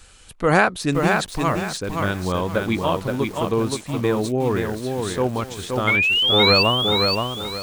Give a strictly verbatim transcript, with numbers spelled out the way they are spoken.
Perhaps in Perhaps these parts, said Manuel, that we ought to look for those female warriors, so much astonished Orellana.